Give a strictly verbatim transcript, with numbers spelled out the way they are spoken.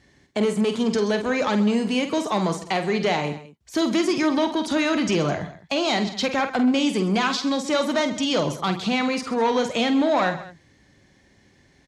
and is making delivery on new vehicles almost every day. So visit your local Toyota dealer and check out amazing national sales event deals on Camrys, Corollas, and more